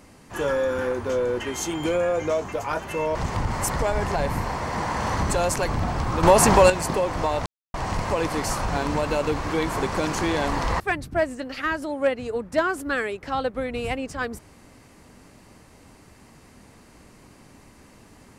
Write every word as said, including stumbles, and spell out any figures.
The, the, the singer, not the actor. It's private life. Just like the most important is talk about politics and what they're doing for the country. And the French president has already or does marry Carla Bruni anytime soon.